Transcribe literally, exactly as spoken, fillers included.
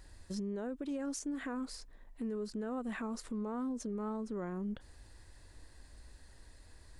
There's nobody else in the house, and there was no other house for miles and miles around.